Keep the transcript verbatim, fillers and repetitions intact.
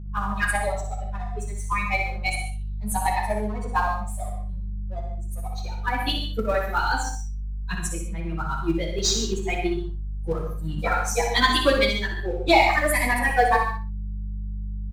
um, as I also got the kind of business oriented investing and stuff like that. So I really wanted to develop myself in the business of last year. I think for both of us, I can speak maybe on behalf of you, but this year is taking growth year for us. Yeah. And I think we've mentioned that before. Yeah, one hundred percent. And that's when it goes back